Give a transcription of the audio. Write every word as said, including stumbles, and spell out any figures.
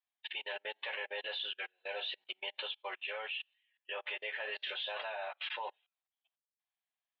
Finalmente revela sus verdaderos sentimientos por George, lo que deja destrozada a Phoebe.